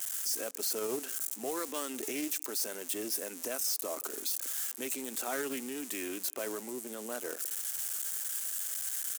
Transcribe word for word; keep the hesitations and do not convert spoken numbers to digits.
This episode, moribund age percentages and death stalkers, making entirely new dudes by removing a letter.